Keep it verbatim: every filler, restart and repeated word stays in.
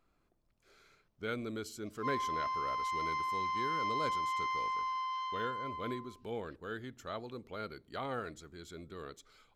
Then the misinformation apparatus went into full gear and the legends took over. Where and when he was born, where he traveled and planted, yarns of his endurance,